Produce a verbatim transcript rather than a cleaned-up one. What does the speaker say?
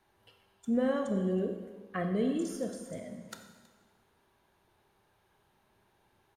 meurt le à Neuilly-sur-Seine.